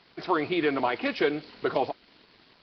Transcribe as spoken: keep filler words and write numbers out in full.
transferring heat into my kitchen because